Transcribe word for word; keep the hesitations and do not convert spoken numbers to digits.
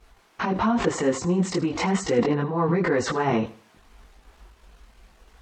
Hypothesis needs to be tested in a more rigorous way.